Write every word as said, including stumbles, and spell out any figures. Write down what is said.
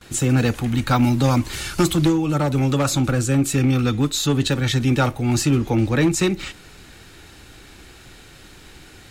în Republica Moldova. În studioul Radio Moldova sunt prezenți Emil Lăguțu, vicepreședinte al Consiliului Concurenței,